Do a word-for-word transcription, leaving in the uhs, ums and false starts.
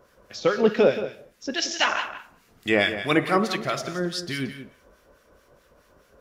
I certainly could. So just stop. Yeah, when it comes to customers, dude,